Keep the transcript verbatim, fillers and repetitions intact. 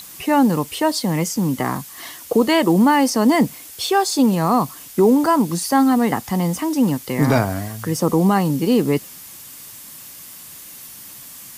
표현으로 피어싱을 했습니다. 고대 로마에서는 피어싱이요, 용감 무쌍함을 나타내는 상징이었대요. 네. 그래서 로마인들이 왜